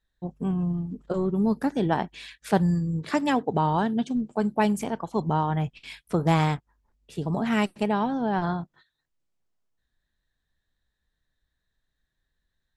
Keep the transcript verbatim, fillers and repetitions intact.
Ừm, ừ đúng rồi, các thể loại phần khác nhau của bò ấy, nói chung quanh quanh sẽ là có phở bò này, phở gà, chỉ có mỗi hai cái đó thôi à.